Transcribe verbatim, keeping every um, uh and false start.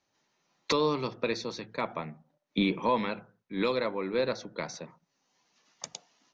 Todos los presos escapan, y Homer logra volver a su casa.